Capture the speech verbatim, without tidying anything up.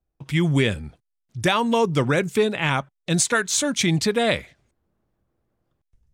help you win. Download the Redfin app and start searching today.